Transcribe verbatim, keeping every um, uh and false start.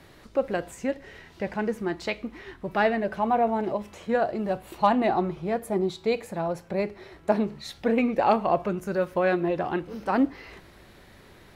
super platziert, der kann das mal checken. Wobei, wenn der Kameramann oft hier in der Pfanne am Herd seine Steaks rausbrät, dann springt auch ab und zu der Feuermelder an. Und dann